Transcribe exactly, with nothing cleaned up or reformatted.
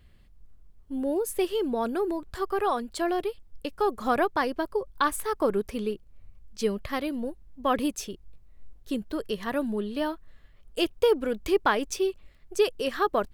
ମୁଁ ସେହି ମନୋମୁଗ୍ଧକର ଅଞ୍ଚଳରେ ଏକ ଘର ପାଇବାକୁ ଆଶା କରୁଥିଲି, ଯେଉଁଠାରେ ମୁଁ ବଢ଼ିଛି, କିନ୍ତୁ ଏହାର ମୂଲ୍ୟ ଏତେ ବୃଦ୍ଧି ପାଇଛି ଯେ ଏହା ବର୍ତ୍ତମାନ